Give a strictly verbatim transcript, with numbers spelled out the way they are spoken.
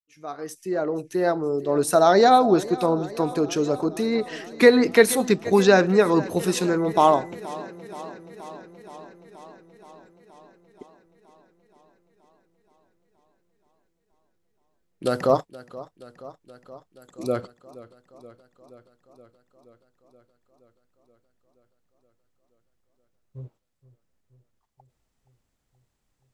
tu vas rester à long terme dans le salariat ou est-ce que tu as envie de tenter autre chose à côté? Quels, quels sont tes projets à venir euh, professionnellement parlant? D'accord. D'accord. D'accord. D'accord. D'accord. D'accord.